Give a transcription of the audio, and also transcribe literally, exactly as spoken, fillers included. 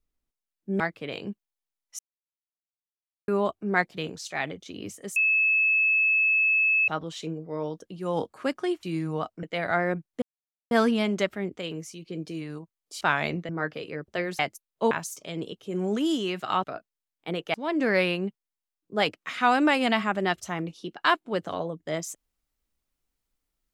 marketing. So marketing strategies is publishing world. You'll quickly do, but there are a billion different things you can do to find the market your authors at fast, and it can leave off book. And it gets wondering, like, how am I going to have enough time to keep up with all of this?